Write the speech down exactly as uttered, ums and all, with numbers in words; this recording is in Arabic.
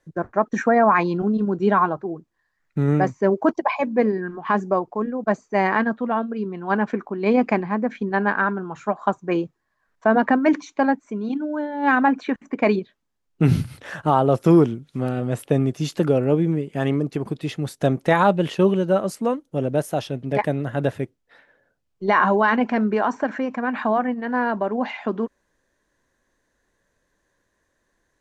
اتدربت شويه وعينوني مديره على طول. امم. بس وكنت بحب المحاسبه وكله، بس انا طول عمري من وانا في الكليه كان هدفي ان انا اعمل مشروع خاص بيا. فما كملتش ثلاث سنين وعملت شيفت كارير. على طول ما ما استنيتيش تجربي م- يعني ما انت ما كنتيش مستمتعة بالشغل ده اصلا، ولا بس عشان ده كان هدفك؟ لا، هو انا كان بيأثر فيا كمان حوار ان انا بروح حضور